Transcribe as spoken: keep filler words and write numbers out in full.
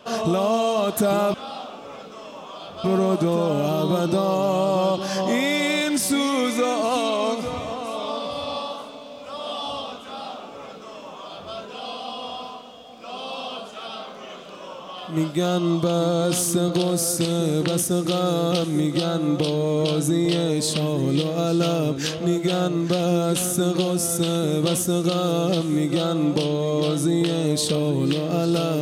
لا تبرد ابدا این سوز میگن بس قصه بس غم، میگن بازی شال و علم، میگن بس قصه بس غم، میگن بازی شال و علم.